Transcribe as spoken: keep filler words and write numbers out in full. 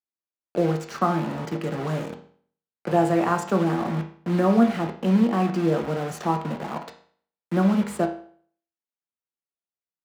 or was trying to get away. But as I asked around, no one had any idea what I was talking about. No one except